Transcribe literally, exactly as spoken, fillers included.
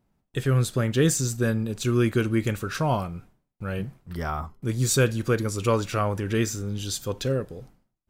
if everyone's playing Jaces, then it's a really good weekend for Tron, right? Yeah. Like you said, you played against the Drowsy Tron with your Jaces and you just felt terrible.